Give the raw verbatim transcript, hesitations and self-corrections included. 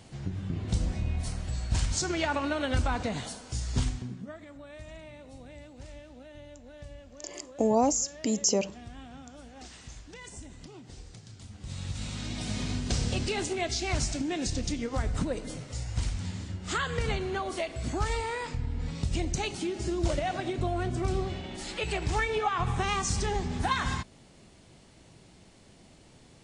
Some of y'all don't know nothing about that. УАЗ Питер. It gives me a chance to minister to you right quick. How many know that prayer can take you through whatever you're going through? It can bring you out faster. Ah!